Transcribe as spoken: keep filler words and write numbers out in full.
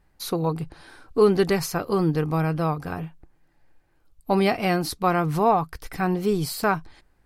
såg under dessa underbara dagar. Om jag ens bara vagt kan visa